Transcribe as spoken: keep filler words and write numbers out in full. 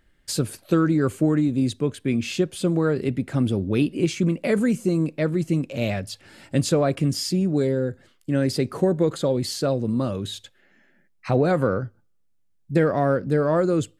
of thirty or forty of these books being shipped somewhere, it becomes a weight issue. I mean, everything, everything adds. And so I can see where, you know, they say core books always sell the most. However, there are, there are those